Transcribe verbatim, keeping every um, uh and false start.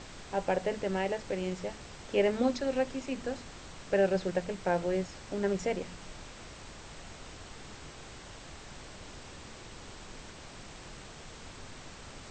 aparte del tema de la experiencia, quieren muchos requisitos, pero resulta que el pago es una miseria.